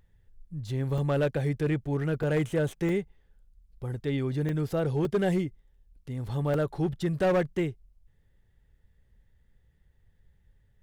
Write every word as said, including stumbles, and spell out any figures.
जेव्हा मला काहीतरी पूर्ण करायचे असते, पण ते योजनेनुसार होत नाही, तेव्हा मला खूप चिंता वाटते.